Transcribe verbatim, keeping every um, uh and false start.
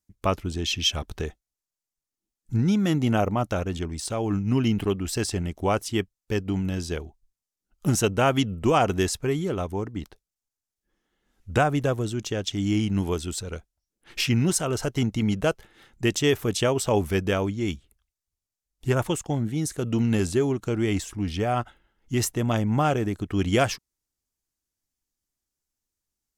patruzeci și șapte. Nimeni din armata regelui Saul nu-l introdusese în ecuație pe Dumnezeu. Însă David doar despre el a vorbit. David a văzut ceea ce ei nu văzuseră și nu s-a lăsat intimidat de ce făceau sau vedeau ei. El a fost convins că Dumnezeul căruia îi slujea este mai mare decât uriașul